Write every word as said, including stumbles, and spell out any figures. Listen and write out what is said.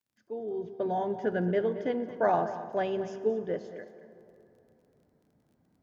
Schools belong to the Middleton Cross Plains School District.